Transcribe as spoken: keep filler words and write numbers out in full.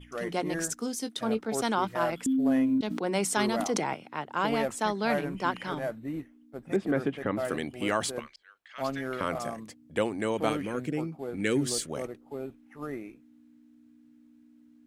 right and get here. An exclusive twenty percent off I X L when they sign throughout. Up today at I X L learning dot com. This message comes from N P R sponsor Constant your, Contact. Um, Don't know about marketing? No sweat. Quiz three.